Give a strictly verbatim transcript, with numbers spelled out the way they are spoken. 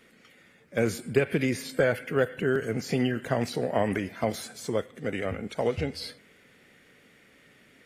As Deputy Staff Director and Senior Counsel on the House Select Committee on Intelligence,